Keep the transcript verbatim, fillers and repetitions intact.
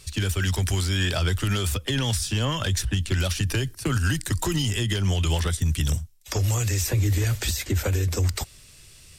qu'il a fallu composer avec le neuf et l'ancien, explique l'architecte Luc Cogny également devant Jacqueline Pinon. Pour moi, les singulières puisqu'il fallait d'autres.